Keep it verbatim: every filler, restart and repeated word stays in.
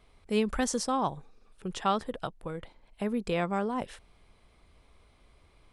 They impress us all, from childhood upward, every day of our life.